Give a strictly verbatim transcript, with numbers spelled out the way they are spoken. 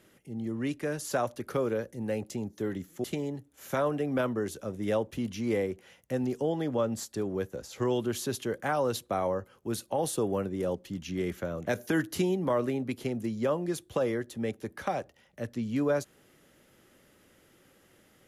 in Eureka, South Dakota in nineteen thirty-four. Founding members of the L P G A and the only one still with us. Her older sister, Alice Bauer, was also one of the L P G A founders. At thirteen, Marlene became the youngest player to make the cut at the U S